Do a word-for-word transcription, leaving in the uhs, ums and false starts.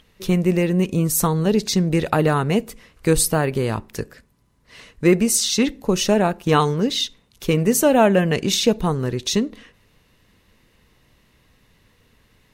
kendilerini insanlar için bir alamet, gösterge yaptık. Ve biz şirk koşarak yanlış, kendi zararlarına iş yapanlar için